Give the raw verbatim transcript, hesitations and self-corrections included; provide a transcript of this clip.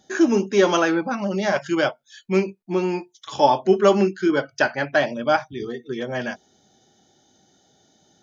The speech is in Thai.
คือมึงเตรียมอะไรไว้บ้างแล้วเนี่ยคือแบบมึงมึงขอปุ๊บแล้วมึงคือแบบจัดงานแต่งเลยป่ะหรือหรือยังไงน่ะ